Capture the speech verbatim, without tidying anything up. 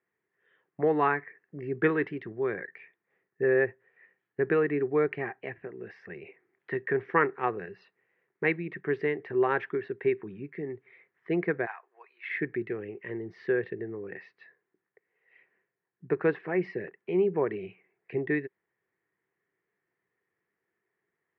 More like the ability to work, the, the ability to work out effortlessly, to confront others, maybe to present to large groups of people. You can think about what you should be doing and insert it in the list. Because face it, anybody can do this.